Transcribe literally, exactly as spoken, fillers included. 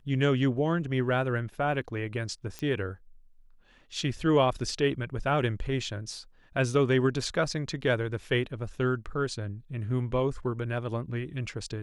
You know, you warned me rather emphatically against the theater." She threw off the statement without impatience, as though they were discussing together the fate of a third person in whom both were benevolently interested.